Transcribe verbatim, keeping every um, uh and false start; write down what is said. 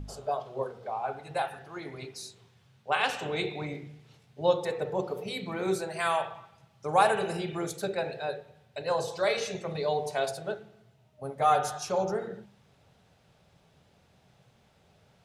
about the Word of God. We did that for three weeks. Last week, we looked at the book of Hebrews and how the writer to the Hebrews took an, a, an illustration from the Old Testament when God's children